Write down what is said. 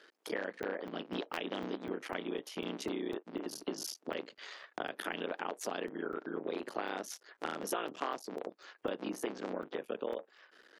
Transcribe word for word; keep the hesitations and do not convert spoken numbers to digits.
character, and like the item that you were trying to attune to is is like uh, kind of outside of your, your weight class. Um, it's not impossible, but these things are more difficult.